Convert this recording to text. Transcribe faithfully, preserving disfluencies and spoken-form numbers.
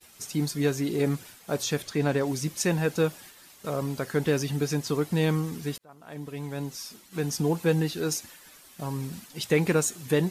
Teams, wie er sie eben als Cheftrainer der U siebzehn hätte. Ähm, da könnte er sich ein bisschen zurücknehmen, sich dann einbringen, wenn es notwendig ist. Ähm, ich denke, dass wenn